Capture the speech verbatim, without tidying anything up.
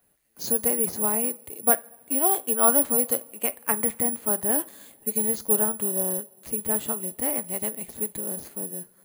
So that is why they, but you know in order for you to get understand further we can just go down to the Singtel shop later and let them explain to us further.